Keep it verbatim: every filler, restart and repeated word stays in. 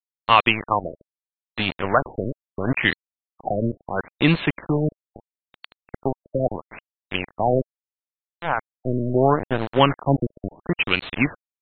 are being honored. The election, 选举 and are insecure settlers, meanwhile, in more than one hundred constituencies